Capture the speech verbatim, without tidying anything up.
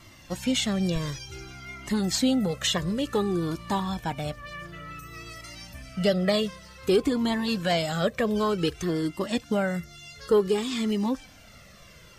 ở phía sau nhà, thường xuyên buộc sẵn mấy con ngựa to và đẹp. Gần đây, tiểu thư Mary về ở trong ngôi biệt thự của Edward, cô gái hai mươi mốt.